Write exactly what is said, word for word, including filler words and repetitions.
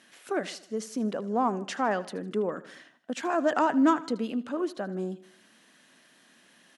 First, this seemed a long trial to endure, a trial that ought not to be imposed on me.